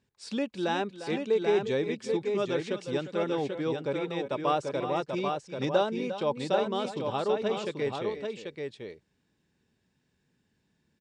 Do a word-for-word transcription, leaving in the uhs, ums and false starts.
Slit lamp એટલે કે જૈવિક સૂક્ષ્મદર્શક યંત્રનો ઉપયોગ કરીને તપાસ કરવાથી નિદાનની ચોકસાઈમાં સુધારો થઈ શકે છે.